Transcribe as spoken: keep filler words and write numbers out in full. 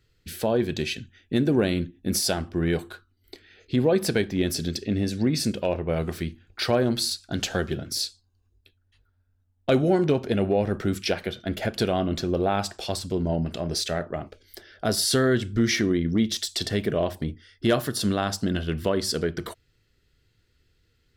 five edition, In the Rain in Saint-Brieuc. He writes about the incident in his recent autobiography, Triumphs and Turbulence. I warmed up in a waterproof jacket and kept it on until the last possible moment on the start ramp. As Serge Boucherie reached to take it off me, he offered some last-minute advice about the